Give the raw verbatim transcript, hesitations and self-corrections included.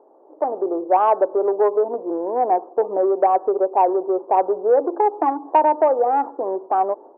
disponibilizada pelo governo de Minas por meio da Secretaria de Estado de Educação para apoiar quem está no